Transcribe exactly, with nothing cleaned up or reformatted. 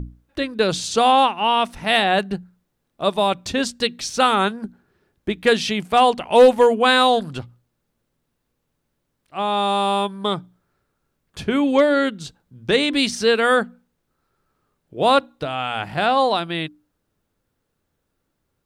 to saw off head of autistic son because she felt overwhelmed. Um, two words, babysitter. What the hell? I mean,